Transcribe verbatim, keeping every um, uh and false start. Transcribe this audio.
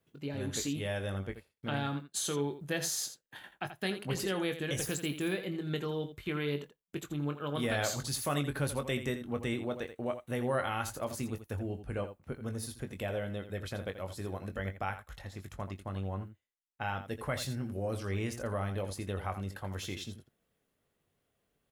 the I O C. Olympic, yeah, the Olympic. Um, so this, I think, which is their way of doing it because they do it in the middle period between Winter Olympics. Yeah, which is funny because what they did, what they, what they, what they were asked, obviously with the whole put up put, when this was put together, and they, they were saying about obviously they wanted to bring it back potentially for twenty twenty-one. Uh, the question was raised around obviously they were having these conversations